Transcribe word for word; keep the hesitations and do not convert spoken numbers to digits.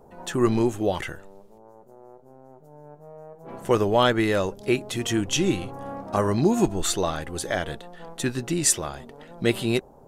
to remove water. For the Y B L eight twenty-two G, a removable slide was added to the D slide, making it